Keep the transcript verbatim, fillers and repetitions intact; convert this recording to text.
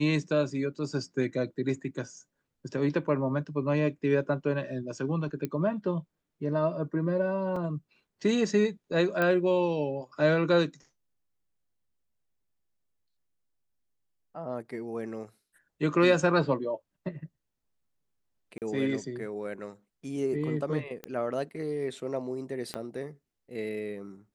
estas y otras este, características. Este, ahorita por el momento pues no hay actividad tanto en, en la segunda que te comento. Y en la, la primera, sí, sí, hay, hay algo, hay algo de... Ah, qué bueno. Yo creo que ya se resolvió. Qué bueno, sí, sí. Qué bueno. Y eh, sí, contame, pues... la verdad que suena muy interesante. Eh,